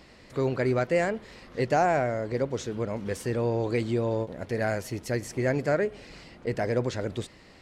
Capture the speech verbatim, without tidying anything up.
Egunkari batean, eta gero, pues, bueno, bezero gehiago atera zitzaizkidan eta horri, eta gero, pues, agertu.